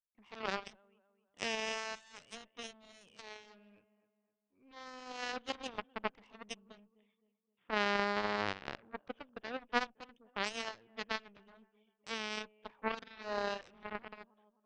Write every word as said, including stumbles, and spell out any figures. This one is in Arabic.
كان حلو أوي. آآ إيه تاني، آمم ما برج المكتبة كان حلو جدًا. ف باتفق تقريبًا فعلًا كانت واقعية زيادة عن اللزوم، آآ في حوار المراهنات.